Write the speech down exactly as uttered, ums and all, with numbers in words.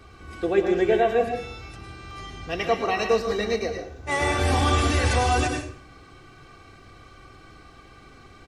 तो भाई तूने क्या कहा फिर? मैंने कहा पुराने दोस्त मिलेंगे क्या?